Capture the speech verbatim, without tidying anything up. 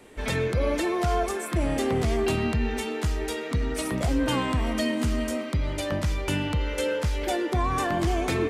stand by me, and darling,